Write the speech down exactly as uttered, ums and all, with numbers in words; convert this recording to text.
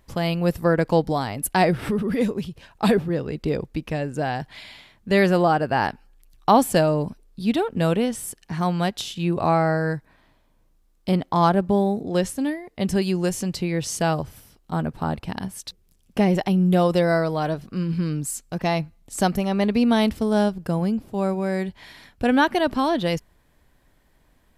playing with vertical blinds. I really, I really do, because uh, there's a lot of that. Also, you don't notice how much you are an audible listener until you listen to yourself on a podcast. Guys, I know there are a lot of mm-hms, okay? Something I'm going to be mindful of going forward, but I'm not going to apologize.